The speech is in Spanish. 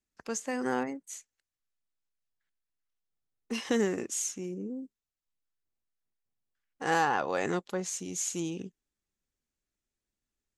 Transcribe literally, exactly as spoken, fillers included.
Apuesta de una vez. Sí. Ah, bueno, pues sí, sí.